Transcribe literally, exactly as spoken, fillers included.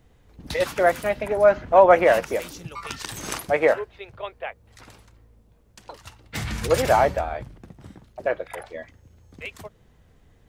This direction, I think it was. Oh, right here. I see him. Right here. Where did I die? I died right here.